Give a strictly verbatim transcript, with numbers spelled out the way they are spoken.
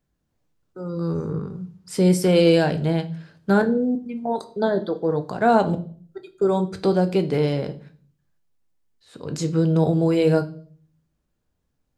うん、生成 エーアイ ね。何にもないところから、もう本当にプロンプトだけで、そう、自分の思い描